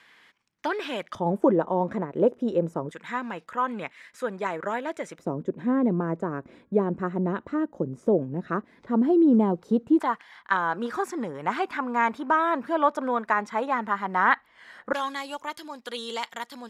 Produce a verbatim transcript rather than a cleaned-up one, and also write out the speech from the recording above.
ต้นเหตุของฝุ่นละอองขนาดเล็ก พี เอ็ม สองจุดห้า ไมครอนเนี่ยส่วนใหญ่ร้อยละ เจ็ดสิบสองจุดห้า เนี่ยมาจากยานพาหนะภาคขนส่งนะคะทำให้มีแนวคิดที่จะมีข้อเสนอนะให้ทำงานที่บ้านเพื่อลดจำนวนการใช้ยานพาหนะรองนายกรัฐมนตรีและรัฐมน